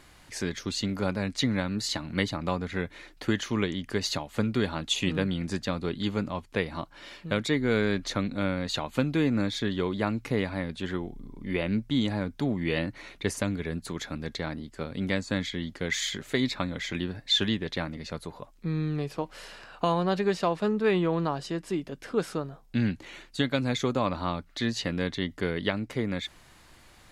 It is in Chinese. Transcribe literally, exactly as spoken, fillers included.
是出新歌，但是竟然想没想到的是推出了一个小分队哈，取的名字叫做 Even of Day 哈。然后这个成呃小分队呢是由 Young K 还有就是袁碧还有杜源这三个人组成的这样一个，应该算是一个是非常有实力实力的这样的一个小组合。嗯，没错。哦，那这个小分队有哪些自己的特色呢？嗯，就像刚才说到的哈，之前的这个 Young K 呢是